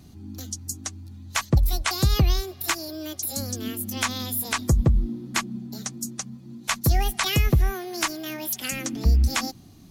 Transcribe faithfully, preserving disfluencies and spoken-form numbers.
It's a guarantee, nothing not stressing. She was down for me, now it's complicated.